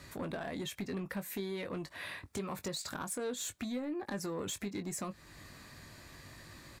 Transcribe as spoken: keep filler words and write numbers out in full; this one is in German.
oder ihr spielt in einem Café und dem auf der Straße spielen? Also spielt ihr die Songs